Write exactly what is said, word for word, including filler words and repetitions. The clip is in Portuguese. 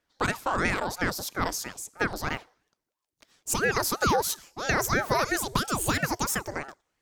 Perfumaram os nossos corações. Vamos orar. Senhor nosso Deus, nós louvamos e bendizemos o teu santo nome.